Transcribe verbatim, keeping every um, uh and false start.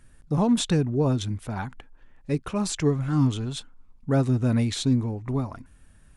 The homestead was, in fact, a cluster of houses rather than a single dwelling.